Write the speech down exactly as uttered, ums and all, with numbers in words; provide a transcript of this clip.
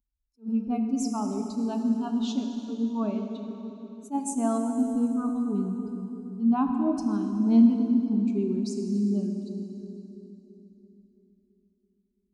So he begged his father to let him have a ship for the voyage, set sail with a favorable wind, and after a time landed in the country where Signy lived.